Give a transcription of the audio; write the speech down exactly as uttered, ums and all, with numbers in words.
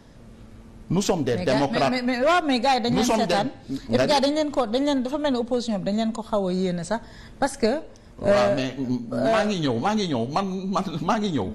nous sommes des mais démocrates mais mais waaw mais gars yi dañ leen seetaan et gars dañ leen ko dañ leen dafa mel ni opposition bi dañ leen ko xaw a yéene sax parce que. waaw mais maa ngi ñëw maa ngi ñëw man man maa ngi ñëw.